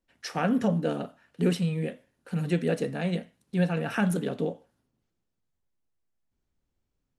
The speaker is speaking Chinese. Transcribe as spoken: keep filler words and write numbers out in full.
传统的流行音乐可能就比较简单一点，因为它里面汉字比较多。